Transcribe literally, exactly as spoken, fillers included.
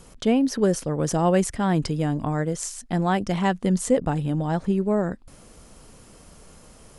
James Whistler was always kind to young artists and liked to have them sit by him while he worked.